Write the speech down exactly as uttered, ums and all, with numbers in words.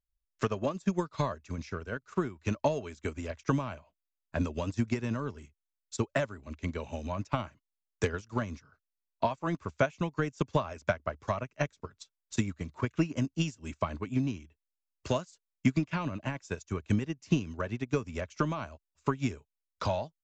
For the ones who work hard to ensure their crew can always go the extra mile, and the ones who get in early so everyone can go home on time, there's Grainger, offering professional-grade supplies backed by product experts so you can quickly and easily find what you need. Plus, you can count on access to a committed team ready to go the extra mile for you. Call,